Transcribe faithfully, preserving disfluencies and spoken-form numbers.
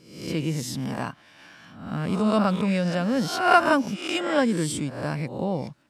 얘기했습니다. 어, 이동관 방통위원장은 심각한 국기문란이 될 수 있다 했고